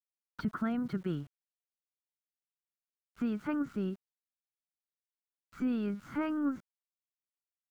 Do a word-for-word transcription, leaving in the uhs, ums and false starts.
To claim to be. 自稱是。自稱